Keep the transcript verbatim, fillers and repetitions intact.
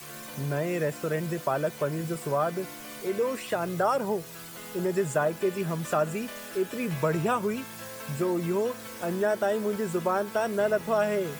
नए रेस्टोरेंट जे पालक पनीर जो स्वादु एॾो शानदार हो। इन जे ज़ाइके जी हमसाज़ी एतिरी बढ़िया हुई, जो इहो अञा ताईं मुंहिंजी ज़ुबान तां न लथो आहे।